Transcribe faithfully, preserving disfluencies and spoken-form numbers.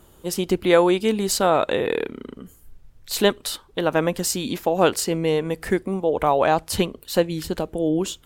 jeg siger, det bliver jo ikke lige så øh, slemt, eller hvad man kan sige, i forhold til med, med køkken, hvor der jo er ting, service, der bruges.